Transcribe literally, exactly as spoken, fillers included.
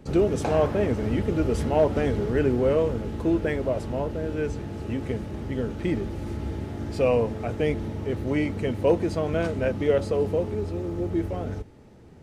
Doing the small things, and you can do the small things really well. And the cool thing about small things is you can you can repeat it. So I think if we can focus on that and that be our sole focus, we'll, we'll be fine.